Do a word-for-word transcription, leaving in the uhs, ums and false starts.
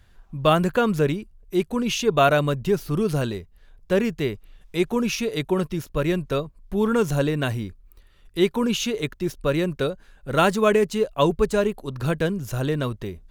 बांधकाम जरी एकोणीसशे बारा मध्ये सुरू झाले, तरी ते एकोणीसशे एकोणतीस पर्यंत पूर्ण झाले नाही, एकोणीसशे एकतीस पर्यंत राजवाड्याचे औपचारिक उद्घाटन झाले नव्हते.